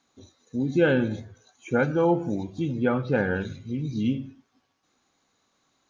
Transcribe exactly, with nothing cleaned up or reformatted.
福建泉州府晋江县人，民籍。